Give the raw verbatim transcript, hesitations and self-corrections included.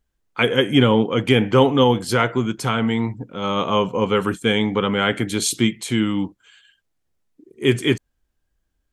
I, I you know, again, don't know exactly the timing uh, of of everything, but I mean, I could just speak to it. It's